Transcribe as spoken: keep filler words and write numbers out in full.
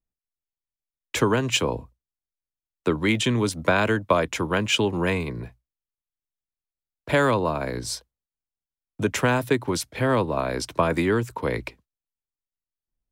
Torrential. The region was battered by torrential rain. Paralyze. The traffic was paralyzed by the earthquake.